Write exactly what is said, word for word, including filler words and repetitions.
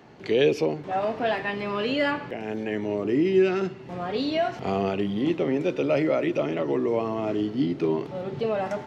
Queso. Vamos con la carne molida. Carne molida. Amarillos. Amarillito. Miren, esta es la jibarita, mira, con los amarillitos. Por último, el arroz.